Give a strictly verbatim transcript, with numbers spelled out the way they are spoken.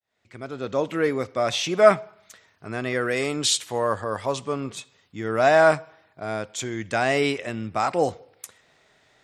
He committed adultery with Bathsheba, and then he arranged for her husband Uriah uh, to die in battle.